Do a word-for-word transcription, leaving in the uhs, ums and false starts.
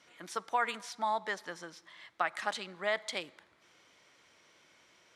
in supporting small businesses by cutting red tape